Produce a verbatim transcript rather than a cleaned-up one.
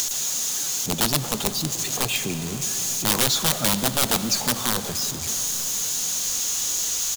Le deuxième prototype est achevé, il reçoit un début de vis contrarotative.